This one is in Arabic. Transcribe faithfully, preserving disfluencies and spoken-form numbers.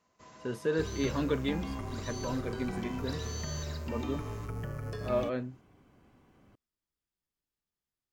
سلسلة ايه؟ هانجر جيمز، بحب هانجر جيمز جدا برضو. اه